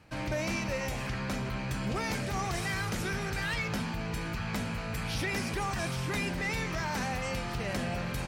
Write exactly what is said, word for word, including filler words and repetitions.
Baby, we're going out tonight. She's gonna treat me right, yeah.